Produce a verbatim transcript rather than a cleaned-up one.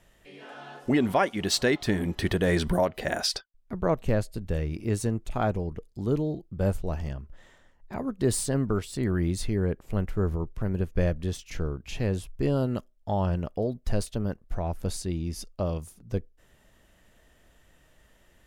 We invite you to stay tuned to today's broadcast. Our broadcast today is entitled Little Bethlehem. Our December series here at Flint River Primitive Baptist Church has been on Old Testament prophecies of the